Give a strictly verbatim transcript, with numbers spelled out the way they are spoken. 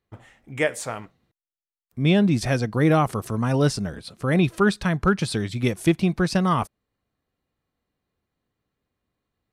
get some. MeUndies has a great offer for my listeners. For any first-time purchasers, you get fifteen percent off.